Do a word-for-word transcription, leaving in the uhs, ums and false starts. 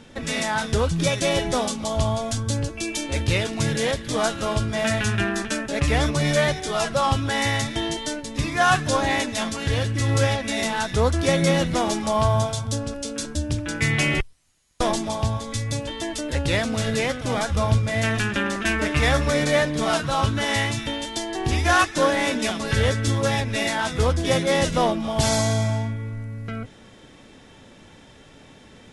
Neandokia githomo reke mwiretu athome reke mwiretu athome tiga kuhenya mwiretu we neandokia githomo reke mwiretu athome reke mwiretu athome tiga kuhenya mwiretu we neandokia githomo